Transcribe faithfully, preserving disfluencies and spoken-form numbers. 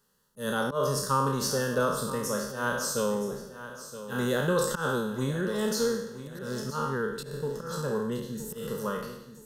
And I love his comedy stand-ups and things like that. So, I mean, I know it's kind of a weird answer because it's not your typical person that would make you think of like